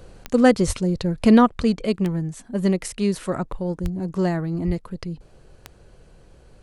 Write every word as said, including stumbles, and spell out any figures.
The legislator cannot plead ignorance as an excuse for upholding a glaring iniquity.